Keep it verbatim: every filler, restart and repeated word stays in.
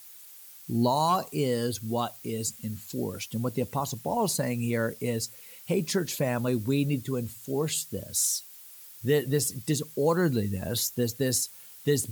Law is what is enforced. And what the Apostle Paul is saying here is, hey, church family, we need to enforce this, this, this disorderliness, this, this, this